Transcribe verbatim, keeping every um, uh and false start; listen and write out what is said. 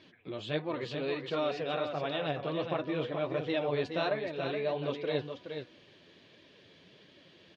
Lo sé porque se lo he dicho a Segarra esta mañana, de todos los partidos que me ofrecía Movistar, en la Liga uno dos tres